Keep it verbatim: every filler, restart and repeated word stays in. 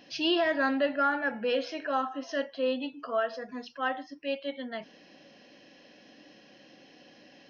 She has undergone a basic officer training course and has participated in a